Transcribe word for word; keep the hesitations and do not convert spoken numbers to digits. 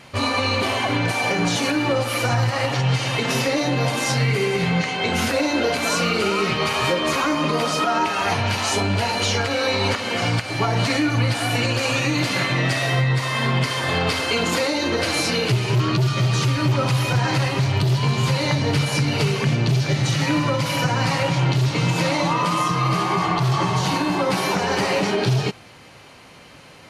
And you will find infinity, infinity. The time goes by so naturally while you receive infinity. And you will find infinity. And you will find infinity. And you will find